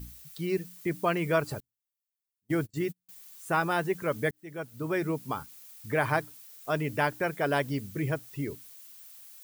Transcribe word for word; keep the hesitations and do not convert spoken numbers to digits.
किर टिप्पणी गर्छन्, यो जित सामाजिक र व्यक्तिगत दुवै रूपमा ग्राहक अनि डाक्टरका लागि बृहत् थियो।